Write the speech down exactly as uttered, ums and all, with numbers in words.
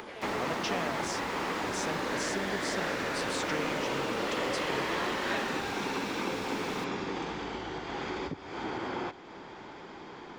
On a chance, I sent a single sentence of strange meaning to his paper.